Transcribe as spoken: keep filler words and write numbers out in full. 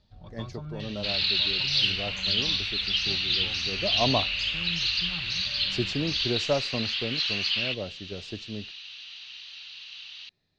En çok da onu merak ediyoruz. Siz bakmayın. Bu seçim süreci de ama seçimin küresel sonuçlarını konuşmaya başlayacağız. Seçimin